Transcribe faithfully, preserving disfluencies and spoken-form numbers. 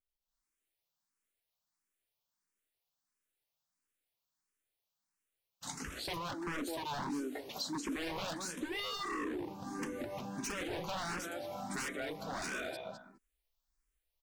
So what grade study on Mister B West? Track class. Track class.